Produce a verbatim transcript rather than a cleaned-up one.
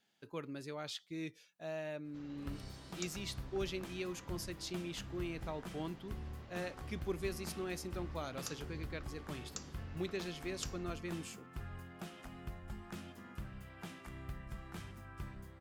de acordo, mas eu acho que um, existe hoje em dia os conceitos se imiscuem a tal ponto uh, que por vezes isso não é assim tão claro. Ou seja, o que é que eu quero dizer com isto? Muitas das vezes quando nós vemos